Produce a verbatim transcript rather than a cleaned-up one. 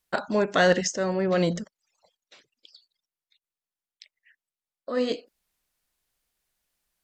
Ah, muy padre, estaba muy bonito. Oye,